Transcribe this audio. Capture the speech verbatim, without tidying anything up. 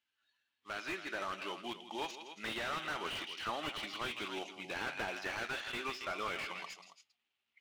وزیر که در آنجا بود گفت نگران نباشید، تمام چیزهایی که رخ می‌دهد در جهت خیر و صلاح شماست.